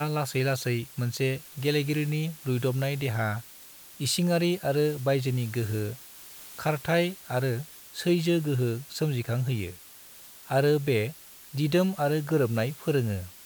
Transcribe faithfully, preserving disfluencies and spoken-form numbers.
लासै-लासै मोनसे गेलेगिरिनि रुयदबनाय देहा, इसिङारि आरो बायजोनि गोहो, खारथाइ आरो सैजो गोहो सोमजिखांहोयो, आरो बे दिदोम आरो गोरोबनाय फोरोङो।